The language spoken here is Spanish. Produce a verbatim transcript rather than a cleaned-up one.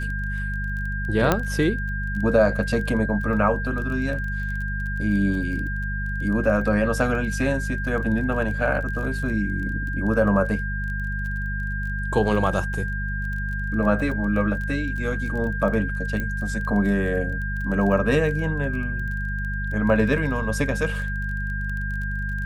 ¿Ya? ¿Sí? Puta, ¿cachai? Que me compré un auto el otro día y, y puta, todavía no saco la licencia, estoy aprendiendo a manejar, todo eso y, y puta, lo maté. ¿Cómo lo mataste? Lo maté, pues lo aplasté y quedó aquí como un papel, ¿cachai? Entonces como que me lo guardé aquí en el, en el maletero y no, no sé qué hacer.